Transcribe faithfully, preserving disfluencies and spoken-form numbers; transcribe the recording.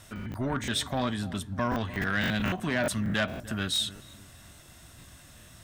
the gorgeous qualities of this burl here, and hopefully add some depth to this